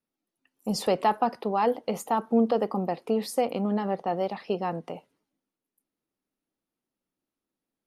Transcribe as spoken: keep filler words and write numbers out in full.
En su etapa actual está a punto de convertirse en una verdadera gigante.